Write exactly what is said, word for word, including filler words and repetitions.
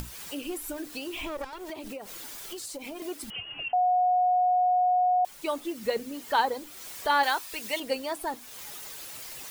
ਇਹ ਸੁਣ ਕੇ ਹੈਰਾਨ ਰਹਿ ਗਿਆ ਕਿ ਸ਼ਹਿਰ ਵਿੱਚ ਕਿਉਂਕਿ ਗਰਮੀ ਕਾਰਨ ਤਾਰਾਂ ਪਿਘਲ ਗਈਆਂ ਸਨ।